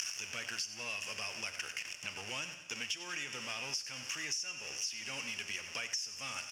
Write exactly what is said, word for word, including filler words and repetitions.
that bikers love about Lectric. Number one, the majority of their models come pre-assembled, so you don't need to be a bike savant